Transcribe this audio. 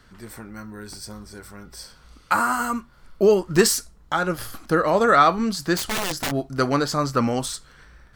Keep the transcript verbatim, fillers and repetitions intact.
Different members, it sounds different. Um, well, this, out of their all their albums, this one is the, the one that sounds the most